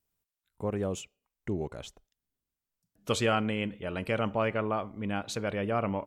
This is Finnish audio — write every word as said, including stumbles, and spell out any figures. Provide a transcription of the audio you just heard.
Korjaus Duocast. Tosiaan niin, jälleen kerran paikalla minä, Severi ja Jarmo,